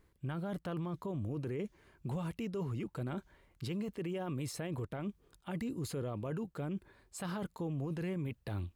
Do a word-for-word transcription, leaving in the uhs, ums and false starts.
ᱱᱟᱜᱟᱨ ᱛᱟᱞᱢᱟ ᱠᱚ ᱢᱩᱫᱽᱨᱮ ᱜᱳᱣᱦᱟᱴᱤ ᱫᱚ ᱦᱩᱭᱩᱜ ᱠᱟᱱᱟ ᱡᱮᱜᱮᱫ ᱨᱮᱭᱟᱜ ᱢᱤᱫᱥᱟᱭ ᱜᱚᱴᱟᱝ ᱟᱹᱰᱤ ᱩᱥᱟᱹᱨᱟ ᱵᱟᱹᱰᱚᱜ ᱠᱟᱱ ᱥᱟᱦᱟᱨ ᱠᱚ ᱢᱩᱫᱽᱨᱮ ᱢᱤᱫᱴᱟᱝ ᱾